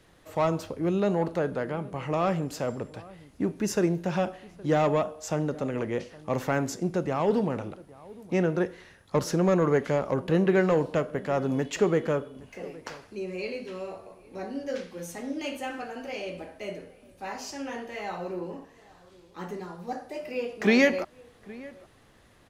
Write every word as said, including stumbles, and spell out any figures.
ಫಾನ್ಸ್ ಇವೆಲ್ಲ ನೋಡ್ತಾ ಇದ್ದಾಗ ಬಹಳ ಹಿಂಸೆ ಆಗ್ಬಿಡುತ್ತೆ. ಈ ಉಪ್ಪಿ ಸರ್ ಇಂತಹ ಯಾವ ಸಣ್ಣತನಗಳಿಗೆ ಅವ್ರ ಫ್ಯಾನ್ಸ್ ಇಂಥದ್ದು ಯಾವುದೂ ಮಾಡಲ್ಲ. ಏನಂದರೆ ಅವ್ರ ಸಿನಿಮಾ ನೋಡ್ಬೇಕಾ, ಅವ್ರ ಟ್ರೆಂಡ್ಗಳನ್ನ ಹುಟ್ಟಾಕ್ಬೇಕಾ, ಅದನ್ನ ಮೆಚ್ಕೋಬೇಕಾ. ನೀವು ಹೇಳಿದ್ದು ಒಂದು ಸಣ್ಣ ಎಕ್ಸಾಂಪಲ್ ಅಂದರೆ ಬಟ್ಟೆದು ಫ್ಯಾಷನ್ ಅಂತ ಅವರು ಅದನ್ನ ಅವತ್ತೇ ಕ್ರಿಯೇಟ್ ಕ್ರಿಯೇಟ್ ಕ್ರಿಯೇಟ್